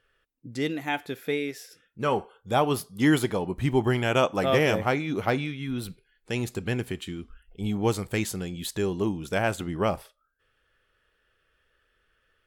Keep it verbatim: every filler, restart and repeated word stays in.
didn't have to face. No, that was years ago, but people bring that up like, okay. damn, how you how you use things to benefit you and you wasn't facing it and you still lose. That has to be rough.